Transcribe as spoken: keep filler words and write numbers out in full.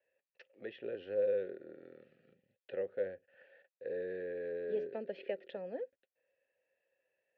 Myślę, że trochę, Jest pan yy doświadczony?